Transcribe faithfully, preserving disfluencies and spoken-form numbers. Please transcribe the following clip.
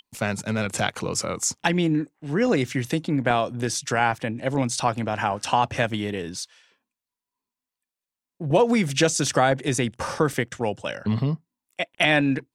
defense, and then attack closeouts. I mean, really, if you're thinking about this draft and everyone's talking about how top-heavy it is, what we've just described is a perfect role player. Mm-hmm. And